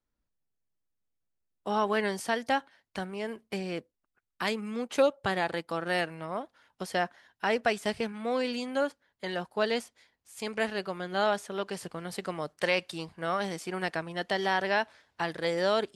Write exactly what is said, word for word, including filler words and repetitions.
Oh, bueno, en Salta también eh, hay mucho para recorrer, ¿no? O sea, hay paisajes muy lindos en los cuales siempre es recomendado hacer lo que se conoce como trekking, ¿no? Es decir, una caminata larga alrededor